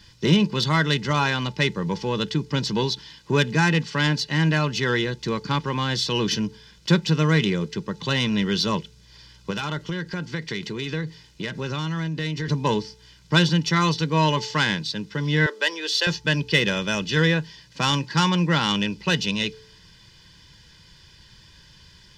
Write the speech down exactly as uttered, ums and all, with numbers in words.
The ink was hardly dry on the paper before the two principals who had guided France and Algeria to a compromise solution took to the radio to proclaim the result. Without a clear-cut victory to either, yet with honor and danger to both, President Charles de Gaulle of France and Premier Ben Youssef Ben Keda of Algeria found common ground in pledging a